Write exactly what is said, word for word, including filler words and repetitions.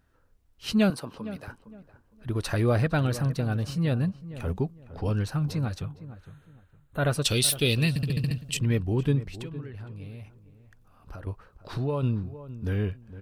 신년 선포입니다. 그리고 자유와 해방을 상징하는 신년은 결국 구원을 상징하죠. 따라서 저희 수도에는 주님의 모든 피조물을 향해 바로 구원을